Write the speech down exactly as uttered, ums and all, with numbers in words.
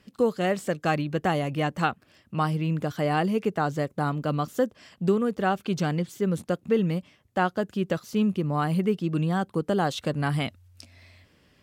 को गैर सरकारी बताया गया था। माहिरीन का ख्याल है कि ताज़ा इक़दाम का मकसद दोनों इतराफ़ की जानिब से मुस्तक़बिल में ताकत की तक़सीम के मुआहदे की बुनियाद को तलाश करना है।